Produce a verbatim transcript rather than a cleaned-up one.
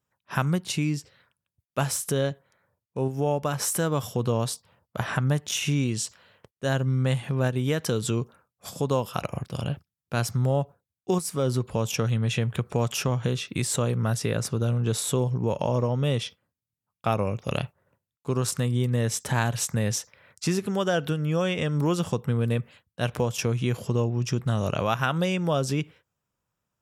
همه چیز بسته و وابسته به خداست و همه چیز در محوریت از او خدا قرار داره. پس ما عضو از او پادشاهی میشیم که پادشاهش عیسی مسیح است و در اونجا صلح و آرامش قرار داره. گرسنگی نیست، ترس نیست. چیزی که ما در دنیای امروز خود میبینیم در پادشاهی خدا وجود نداره و همه این ماضی